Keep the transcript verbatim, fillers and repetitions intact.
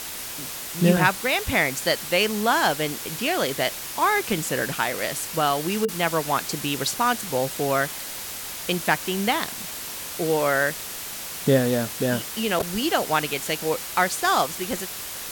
You yeah. have grandparents that they love and dearly that are considered high risk. Well, we would never want to be responsible for infecting them or, yeah, yeah, yeah. you know, we don't want to get sick or ourselves because it's,